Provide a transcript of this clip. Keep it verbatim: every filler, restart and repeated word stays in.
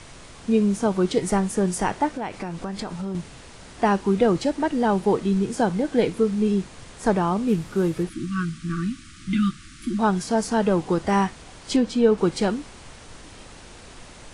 Nhưng so với chuyện Giang Sơn xã tắc lại càng quan trọng hơn. Ta cúi đầu chớp mắt lau vội đi những giọt nước lệ vương mi, sau đó mỉm cười với phụ hoàng nói, được. Phụ hoàng xoa xoa đầu của ta, chiêu chiêu của trẫm.